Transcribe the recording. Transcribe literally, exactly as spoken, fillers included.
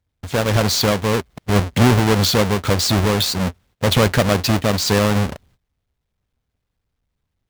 My family had a sailboat. We have a beautiful wooden sailboat called Seahorse, and that's where I cut my teeth on sailing.